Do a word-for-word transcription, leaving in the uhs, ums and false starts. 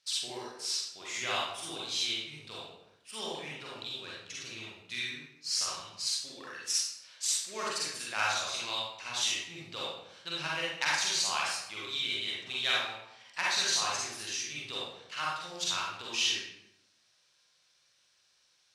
sports， 我需要做一些运动。做运动英文就可以用 do some sports。sport 这个字大家小心哦，它是运动，那么它跟 exercise 有一点点不一样哦。exercise 这个字是运动，它通常都是